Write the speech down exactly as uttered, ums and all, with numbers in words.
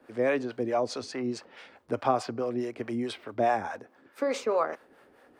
advantages, but he also sees the possibility it can be used for bad. For sure.